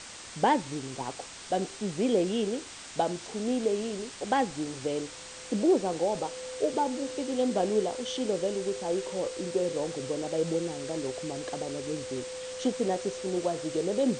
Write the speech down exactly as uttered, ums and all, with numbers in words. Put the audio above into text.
bazini ngakho, bamsizile yini, bamthumile yini, bazini vele. Sibuza ngoba ubaba uFikile Mbalula ushilo vele ukuthi ayikho into erongo bona abayibonayo ngalokhu uMaMkabane akwenzile. Shuthi nathi sifuna ukwazi-ke